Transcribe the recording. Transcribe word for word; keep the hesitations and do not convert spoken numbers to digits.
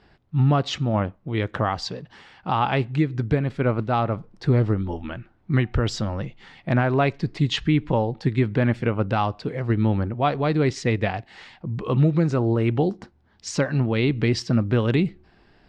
much more with CrossFit. Uh, I give the benefit of a doubt of, to every movement, me personally. And I like to teach people to give benefit of a doubt to every movement. Why, why do I say that? B- movements are labeled a certain way based on ability.